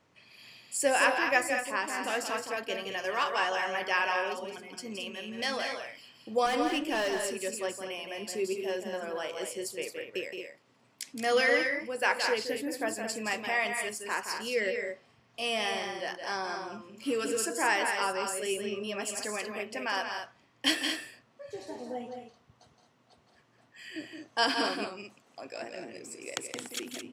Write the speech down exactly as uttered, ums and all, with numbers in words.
So, so after Gus's passed, I always talked about getting another Rottweiler, and my dad always wanted to name him Miller. One, because he just liked the name, and two, because Miller Lite is his favorite beer. Miller was actually a Christmas present to my parents this past year, and um, he was a surprise, obviously. Me and my sister went and picked him up. um, I'll go ahead and move so you guys can see him.